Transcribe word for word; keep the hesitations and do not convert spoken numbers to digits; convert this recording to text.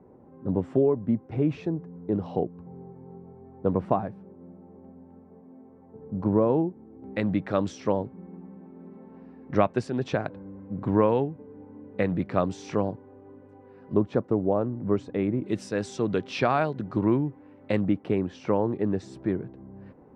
Number four, be patient in hope. Number five, grow and become strong. Drop this in the chat. Grow and become strong. Luke chapter one, verse eighty, it says, so the child grew and became strong in the spirit,